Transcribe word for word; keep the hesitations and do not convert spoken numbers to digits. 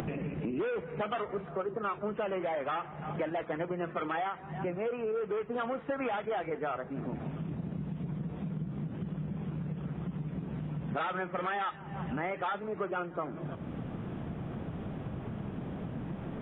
ये सब्र उसको इतना ऊंचा ले जाएगा कि अल्लाह के नबी ने फरमाया कि मेरी ये बेटियां मुझसे भी आगे आगे जा रही हूं। आपने फरमाया मैं एक आदमी को जानता हूं,